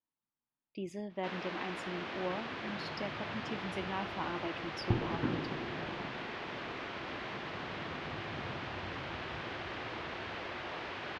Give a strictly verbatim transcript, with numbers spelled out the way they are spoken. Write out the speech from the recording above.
Diese werden dem einzelnen Ohr und der kognitiven Signalverarbeitung zugeordnet.